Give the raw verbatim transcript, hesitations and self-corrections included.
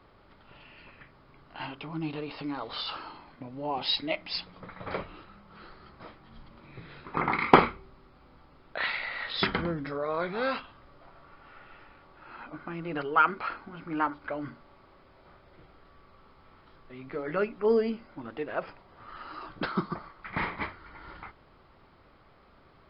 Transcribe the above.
Uh, do I need anything else? My wire snips. Screwdriver. I may need a lamp. Where's my lamp gone? There you go, light boy. Well, I did have.